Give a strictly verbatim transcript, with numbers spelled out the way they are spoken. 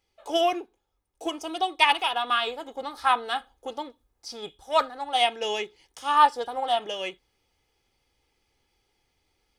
คุณคุณฉันไม่ต้องการหน้ากากอนามัยถ้าเกิดคุณต้องทำนะคุณต้องฉีดพ่นทั้งโรงแรมเลยฆ่าเชื้อทั้งโรงแรมเลย